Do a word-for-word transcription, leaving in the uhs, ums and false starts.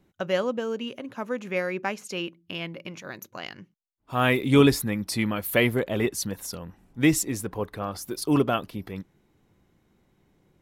Availability and coverage vary by state and insurance plan. Hi, you're listening to my favourite Elliott Smith song. This is the podcast that's all about keeping